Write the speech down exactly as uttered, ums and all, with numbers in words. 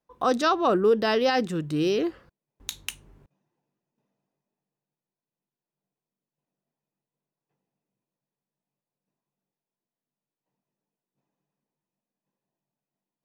Ọjọ́bọ̀ ló darí àjò dé.